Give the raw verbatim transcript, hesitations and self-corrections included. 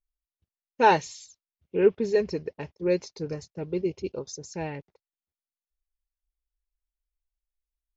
Thus, he represented a threat to the stability of society.